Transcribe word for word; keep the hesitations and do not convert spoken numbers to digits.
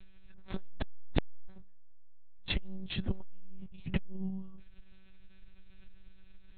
Change the way you do.